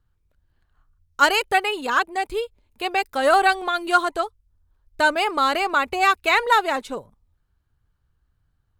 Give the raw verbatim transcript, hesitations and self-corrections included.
અરે, તને યાદ નથી કે મેં કયો રંગ માંગ્યો હતો? તમે મારે માટે આ કેમ લાવ્યા છો?